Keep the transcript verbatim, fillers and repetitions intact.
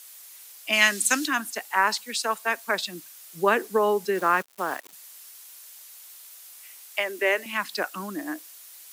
And sometimes to ask yourself that question, what role did I play? And then have to own it